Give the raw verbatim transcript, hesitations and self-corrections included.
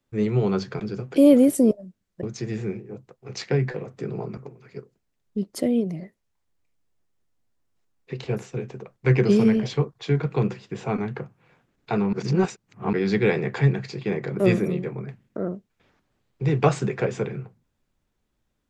ね、今同じ感じだった気えー、がする。ディズニーなんだ。おうちディズニーだった。まあ、近いからっていうのもあんなかもだけど、めっちゃいいね。摘発されてた。だけどさ、なんかえー、小、中学校の時ってさ、なんか、あの、無事な、あのよじぐらいには帰んなくちゃいけないから、ディズニーでうんもね。うん。うん。で、バスで返されるの。